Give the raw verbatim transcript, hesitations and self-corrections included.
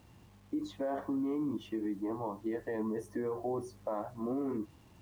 هیچ‌وقت نمی‌شه بگه ماهی قرمز توی حوض فهموند.